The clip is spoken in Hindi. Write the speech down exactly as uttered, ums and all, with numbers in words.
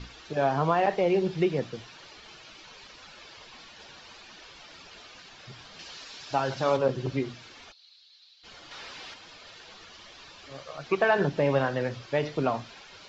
हमारे यहाँ तहरी कुछ नहीं कहते। दाल चावल और घी कितना टाइम लगता है बनाने में वेज पुलाव?